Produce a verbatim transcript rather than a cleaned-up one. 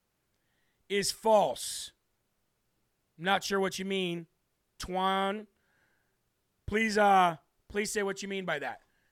is false. Not sure what you mean, Twan. Please, uh, please say what you mean by that.